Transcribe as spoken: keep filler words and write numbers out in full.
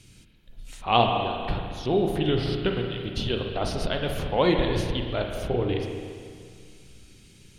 Fabian kann so viele Stimmen imitieren, dass es eine Freude ist, ihm beim Vorlesen